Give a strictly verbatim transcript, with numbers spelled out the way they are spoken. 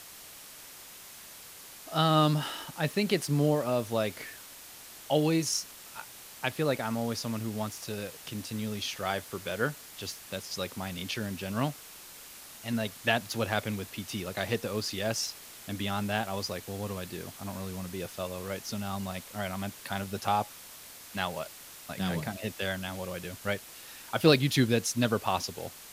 Um, I think it's more of like always I I feel like I'm always someone who wants to continually strive for better. Just that's like my nature in general. And like that's what happened with P T. Like I hit the O C S and beyond that I was like, well, what do I do? I don't really want to be a fellow, right? So now I'm like, all right, I'm at kind of the top. Now what? Like Now I what? kind of hit there and now what do I do? Right? I feel like YouTube that's never possible.